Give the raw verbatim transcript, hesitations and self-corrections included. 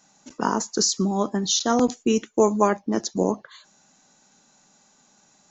Fast, small and shallow feed-forward network